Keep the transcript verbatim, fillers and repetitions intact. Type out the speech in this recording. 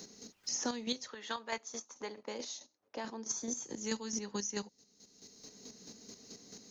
cent huit rue Jean-Baptiste Delpech, quarante-six, zéro zéro zéro.